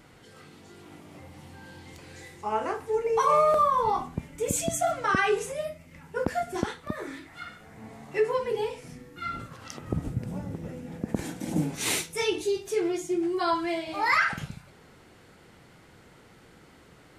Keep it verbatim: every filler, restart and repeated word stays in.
Hola, Pauline. Oh, this is amazing. Look at that, man. Who bought me this? Take it to Miss Mummy. What?